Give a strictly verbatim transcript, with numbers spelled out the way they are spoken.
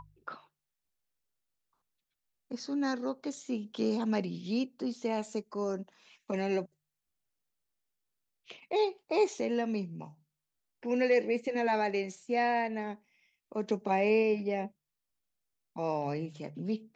Es un arroz que sí, que es amarillito y se hace con, bueno, lo, eh, ese es lo mismo. Que uno le dicen a la valenciana, otro paella. Oh, y ya, ¿viste?